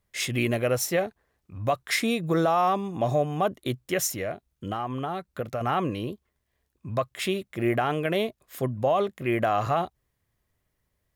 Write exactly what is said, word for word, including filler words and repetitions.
श्रीनगरस्य बक्षीग़ुलाम्मोहम्मद् इत्यस्य नाम्ना कृतनाम्नि बक्षीक्रीडाङ्गणे फुट्बाल्क्रीडाः